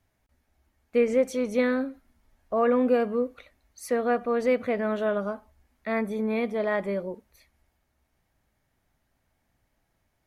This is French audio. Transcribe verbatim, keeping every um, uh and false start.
Des étudiants, aux longues boucles, se reposaient près d'Enjolras, indignés de la déroute.